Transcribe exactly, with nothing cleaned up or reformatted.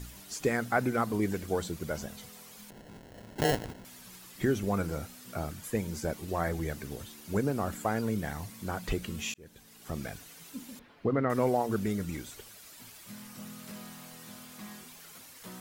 Stan, I do not believe that divorce is the best answer. Here's one of the um, things that why we have divorce. Women are finally now not taking shit from men. Women are no longer being abused.